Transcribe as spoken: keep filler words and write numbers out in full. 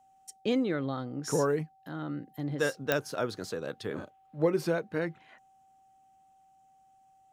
in your lungs. Corey? Um, and his... that, that's I was going to say that too. Uh, what is that, Peg?